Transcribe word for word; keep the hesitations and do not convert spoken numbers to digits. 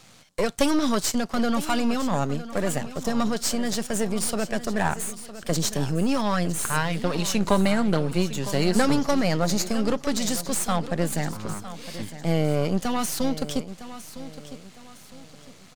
Eu tenho uma rotina quando eu não falo em meu nome, por exemplo. Eu tenho uma rotina de fazer vídeos sobre a Petrobras, porque a gente tem reuniões. Ah, então eles te encomendam vídeos, é isso? Não me encomendam, a gente tem um grupo de discussão, por exemplo. É, então, o assunto que...